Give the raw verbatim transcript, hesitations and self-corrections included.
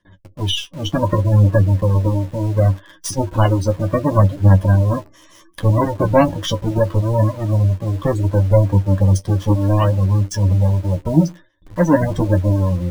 és most nem akarok nagyon technikai dolgokon, de szokhálózatnak az a nagy hátránya, hogy maguk a bankok se tudják, hogy olyan közvetett bankokon keresztül fog majd a vé cé-be a pénz, ezért nem tudják jól